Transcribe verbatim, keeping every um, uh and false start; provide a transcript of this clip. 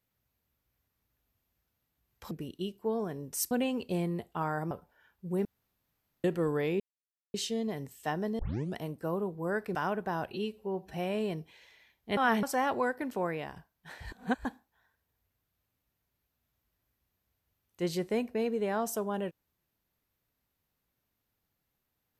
be equal and putting in our women liberation and feminism and go to work and about about equal pay and and how's that working for you? Did you think maybe they also wanted